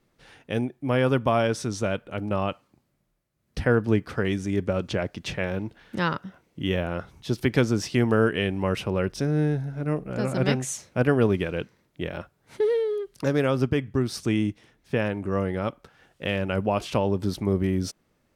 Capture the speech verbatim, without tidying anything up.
And my other bias is that I'm not terribly crazy about Jackie Chan. Ah. Yeah, just because his humor in martial arts, eh, I don't, I don't, I don't, I don't really get it. Yeah. I mean, I was a big Bruce Lee fan growing up, and I watched all of his movies.